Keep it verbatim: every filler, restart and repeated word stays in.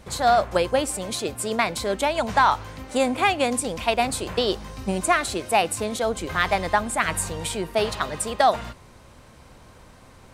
车违规行驶机慢车专用道，眼看远警开单取缔，女驾驶在签收举发单的当下，情绪非常的激动。